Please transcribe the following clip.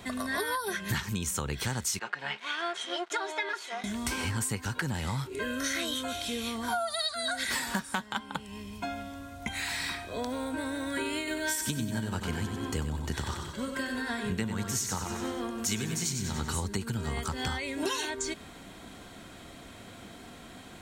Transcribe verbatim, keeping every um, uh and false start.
何それ、キャラ違くない？緊張してます？手汗かくなよ。はい。好きになるわけないって思ってた。でもいつしか自分自身が変わっていくのが分かった。ねえ。